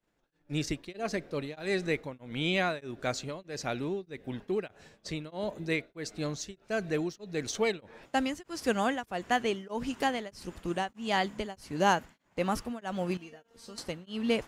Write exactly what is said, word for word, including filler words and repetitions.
Ni siquiera sectoriales de economía, de educación, de salud, de cultura, sino de cuestioncitas de uso del suelo. También se cuestionó la falta de lógica de la estructura vial de la ciudad, temas como la movilidad sostenible,